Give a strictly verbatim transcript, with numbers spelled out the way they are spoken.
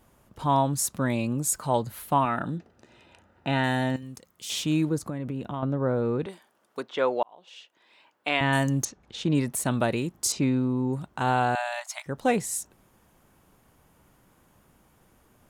Palm Springs called Farm. And she was going to be on the road with Joe Walsh. And she needed somebody to uh, take her place.